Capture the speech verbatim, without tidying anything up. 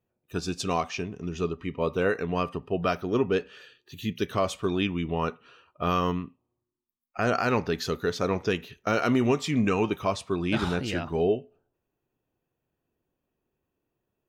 because it's an auction and there's other people out there, and we'll have to pull back a little bit to keep the cost per lead we want. Um, I, I don't think so, Chris. I don't think, I, I mean, once you know the cost per lead and that's yeah. your goal.